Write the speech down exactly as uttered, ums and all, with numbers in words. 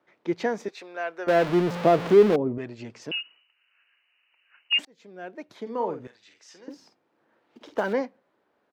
Geçen seçimlerde verdiğiniz partiye mi oy vereceksiniz? Bu seçimlerde kime oy vereceksiniz? İki tane